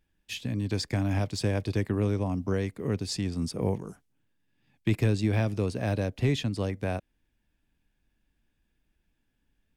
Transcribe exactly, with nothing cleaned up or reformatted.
and you just kind of have to say, I have to take a really long break or the season's over. Because you have those adaptations like that.